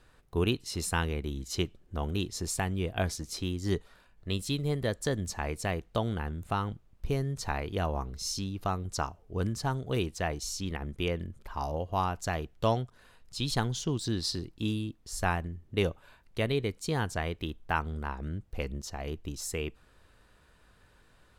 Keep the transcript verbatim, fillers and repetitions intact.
古历是三月二十七，农历是三月二十七日。你今天的正财在东南方，偏财要往西方找。文昌位在西南边，桃花在东。吉祥数字是一、三、六。今日的正财在东南，偏财在西。